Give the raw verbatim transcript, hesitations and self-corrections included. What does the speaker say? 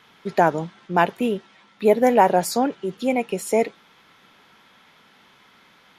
Como resultado, Marty pierde la razón y tiene que ser